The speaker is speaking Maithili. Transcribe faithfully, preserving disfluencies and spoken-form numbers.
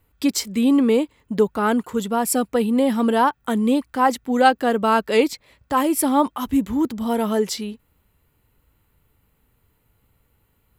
किछु दिनमे दोकान खुजबासँ पहिने हमरा अनेक काज पूरा करबाक अछि ताहिसँ हम अभिभूत भऽ रहल छी।